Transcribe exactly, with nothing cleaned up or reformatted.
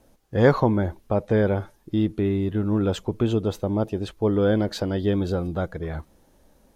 Έχομε, πατέρα, είπε η Ειρηνούλα σκουπίζοντας τα μάτια της που όλο ένα ξαναγέμιζαν δάκρυα.